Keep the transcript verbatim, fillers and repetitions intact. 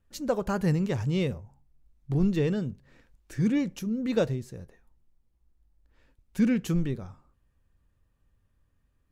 친다고 다 되는 게 아니에요. 문제는 들을 준비가 돼 있어야 돼요. 들을 준비가.